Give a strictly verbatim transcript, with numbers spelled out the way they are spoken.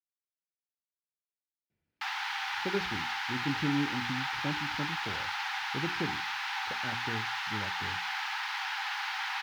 For this week, we continue into twenty twenty-four with a tribute to actor, director,